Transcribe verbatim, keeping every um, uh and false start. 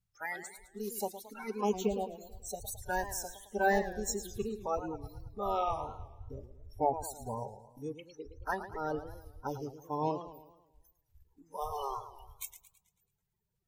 Friends, please subscribe my channel. Subscribe, subscribe. This is free for you. Wow, the fox. Wow, beautiful animal I have found. Wow.